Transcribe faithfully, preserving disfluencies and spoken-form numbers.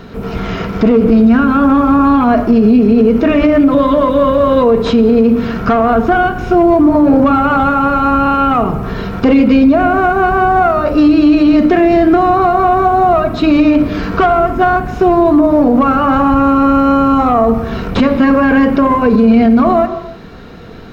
Три дня і три ночі козак сумував, три дня і три ночі козак сумував, четвертої ночі